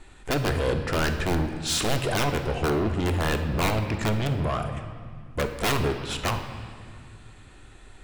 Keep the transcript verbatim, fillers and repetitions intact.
Featherhead tried to slink out of the hole he had gnawed to come in by, but found it stopped.